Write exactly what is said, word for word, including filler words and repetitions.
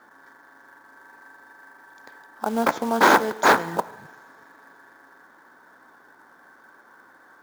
она сумасшедшая